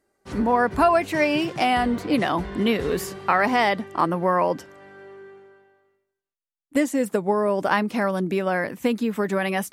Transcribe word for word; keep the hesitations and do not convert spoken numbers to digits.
More poetry and, you know, news are ahead on The World. This is The World. I'm Carolyn Beeler. Thank you for joining us